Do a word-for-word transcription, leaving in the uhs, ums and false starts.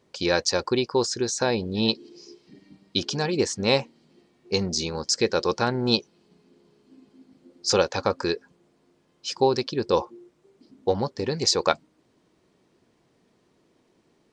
気圧着陸をする際に、いきなりですね、エンジンをつけた途端に、空高く飛行できると思ってるんでしょうか。